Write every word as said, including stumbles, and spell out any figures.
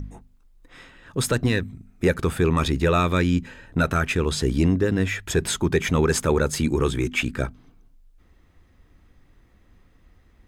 Ostatně, jak to filmaři dělávají, natáčelo se jinde než před skutečnou restaurací u rozvědčíka.